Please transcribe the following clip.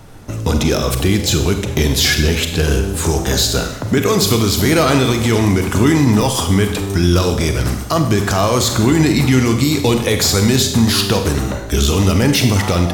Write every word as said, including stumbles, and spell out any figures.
Und die AfD zurück ins schlechte Vorgestern. Mit uns wird es weder eine Regierung mit Grünen noch mit Blau geben. Ampelchaos, grüne Ideologie und Extremisten stoppen. Gesunder Menschenverstand